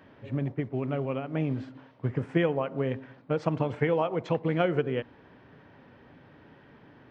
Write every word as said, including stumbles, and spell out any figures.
Many people will know what that means. We can feel like we're, sometimes feel like we're toppling over the edge.